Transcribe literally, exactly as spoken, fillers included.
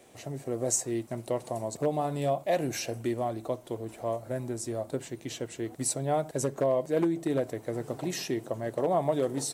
Semmiféle veszélyt nem tartalmaz. Románia erősebbé válik attól, hogyha rendezi a többség-kisebbség viszonyát. Ezek az előítéletek, ezek a klissék, amelyek a román-magyar viszony